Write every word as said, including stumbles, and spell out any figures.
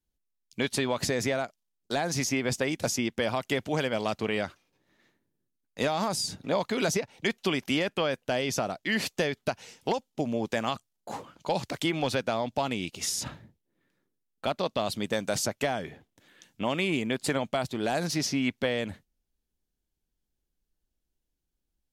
Nyt se juoksee siellä länsisiivestä itäsiipeen, hakee puhelimen laturia. Jahas, no kyllä siellä. Nyt tuli tieto, että ei saada yhteyttä. Loppu muuten akku. Kohta Kimmo Setä on paniikissa. Katsotaan, miten tässä käy. No niin, nyt sinne on päästy länsisiipeen.